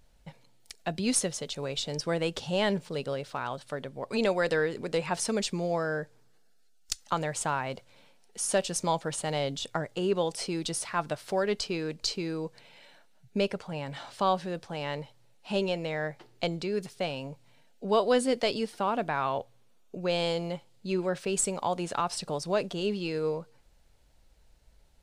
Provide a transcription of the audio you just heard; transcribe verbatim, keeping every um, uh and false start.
abusive situations where they can legally file for divorce, you know, where they're where they have so much more on their side, such a small percentage are able to just have the fortitude to make a plan, follow through the plan, hang in there, and do the thing. What was it that you thought about when you were facing all these obstacles? What gave you